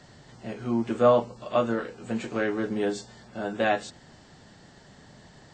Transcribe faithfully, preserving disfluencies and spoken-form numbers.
who develop other ventricular arrhythmias uh, that